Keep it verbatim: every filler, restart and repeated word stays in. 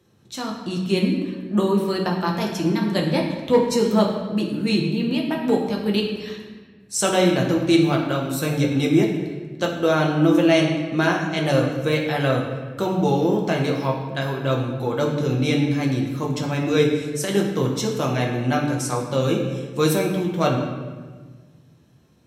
Cho ý kiến đối với báo cáo tài chính năm gần nhất thuộc trường hợp bị hủy niêm yết bắt buộc theo quy định. Sau đây là thông tin hoạt động doanh nghiệp niêm yết. Tập đoàn Novaland mã en vê lờ công bố tài liệu họp Đại hội đồng cổ đông thường niên hai nghìn không trăm hai mươi sẽ được tổ chức vào ngày năm tháng sáu tới với doanh thu thuần